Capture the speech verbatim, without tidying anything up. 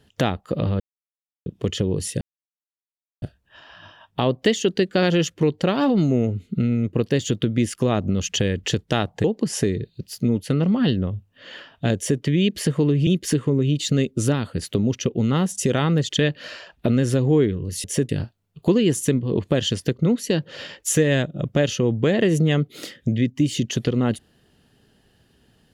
Так почалося. А от те, що ти кажеш про травму, про те, що тобі складно ще читати описи, ну це нормально. Це твій психологічний, психологічний захист, тому що у нас ці рани ще не загоїлися. Це коли я з цим вперше стикнувся, це першого березня дві тисячі чотирнадцятого